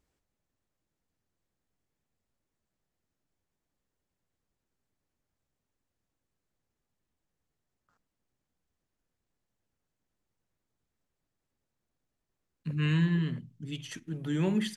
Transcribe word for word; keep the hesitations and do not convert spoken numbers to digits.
Hmm, hiç duymamıştım.